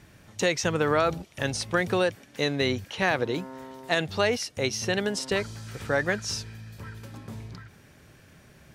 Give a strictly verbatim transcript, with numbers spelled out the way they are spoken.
Take some of the rub and sprinkle it in the cavity and place a cinnamon stick for fragrance